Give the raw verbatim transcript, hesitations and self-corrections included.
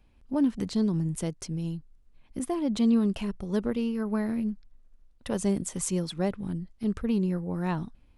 One of the gentlemen said to me, "Is that a genuine cap of liberty you're wearing?" 'Twas Aunt Cecile's red one, and pretty near wore out.